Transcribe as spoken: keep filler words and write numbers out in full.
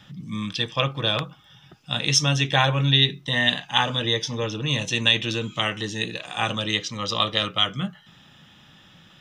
चाहिँ फरक कुरा हो यसमा चाहिँ कार्बनले त्यहाँ आरमा रिएक्सन गर्छ भने यहाँ चाहिँ नाइट्रोजन पार्टले चाहिँ आरमा रिएक्सन गर्छ अल्काइल पार्टमा